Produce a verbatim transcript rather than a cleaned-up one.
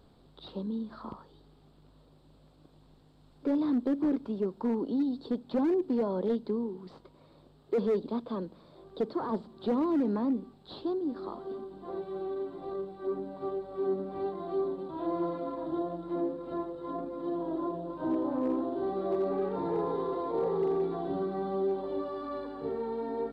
چه میخواهی؟ دلم ببردی و گویی که جان بیاره دوست، به حیرتم که تو از جان من چه میخواهی؟